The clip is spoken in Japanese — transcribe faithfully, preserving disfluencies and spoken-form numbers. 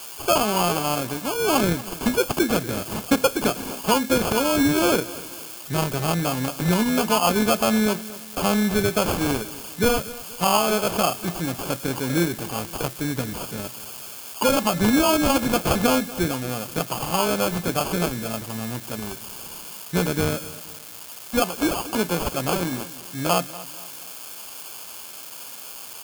ああ、そんなの傷ついちゃって。なんか、本当にそういう、なんかなんだろうな、いろんなこうありがたみを感じれたし、で、母親がさ、いつも使ってるルールとか使ってみたりして、で、なんか微妙に味が違うっていうのも、やっぱ母親の味って出せないんだなとか思ったり、なんかで、やっぱ、うわっとしかないな、